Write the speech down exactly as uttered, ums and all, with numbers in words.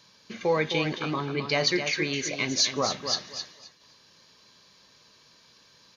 foraging among the desert trees and scrubs.